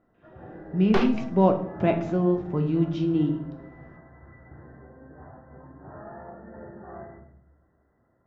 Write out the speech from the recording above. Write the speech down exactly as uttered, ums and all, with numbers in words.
Mavis bought Pretzel for Eugenie.